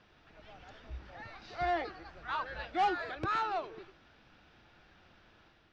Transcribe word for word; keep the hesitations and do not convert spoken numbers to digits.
¡Eh! ¡Calmado!